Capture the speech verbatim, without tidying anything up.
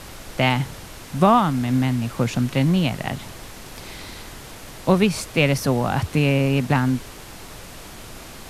inte vara med människor som dränerar. Och visst är det så att det ibland